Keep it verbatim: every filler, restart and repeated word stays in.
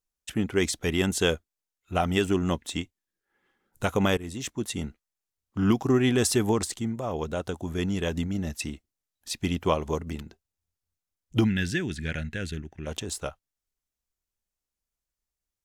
printr-o experiență la miezul nopții, dacă mai reziști puțin, lucrurile se vor schimba odată cu venirea dimineții, spiritual vorbind. Dumnezeu îți garantează lucrul acesta.